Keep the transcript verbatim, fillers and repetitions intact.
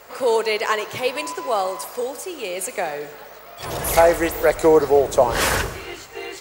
Recorded, and it came into the world forty years ago. Favourite record of all time?